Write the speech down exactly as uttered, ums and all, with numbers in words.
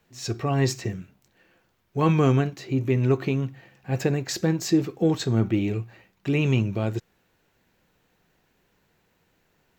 It surprised him. One moment he'd been looking at an expensive automobile gleaming by the